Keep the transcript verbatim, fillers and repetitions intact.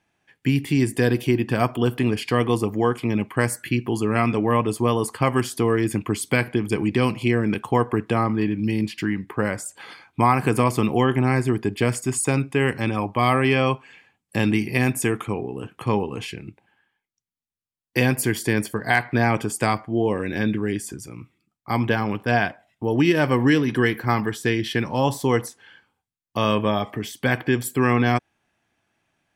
B T is dedicated to uplifting the struggles of working and oppressed peoples around the world, as well as cover stories and perspectives that we don't hear in the corporate-dominated mainstream press. Monica is also an organizer with the Justice Center and El Barrio and the Answer Coalition. Answer stands for Act Now to Stop War and End Racism. I'm down with that. Well, we have a really great conversation, all sorts of uh, perspectives thrown out.